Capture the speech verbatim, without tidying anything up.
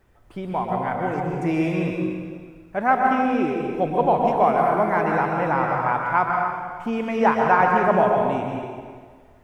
พี่เหมาะกับงานพวกนี้จริงๆแล้วถ้าพี่ผมก็บอกพี่ก่อนแล้วว่างานนี้รับไม่รับนะครับถ้าพี่ไม่อยากได้พี่ก็บอกผมดี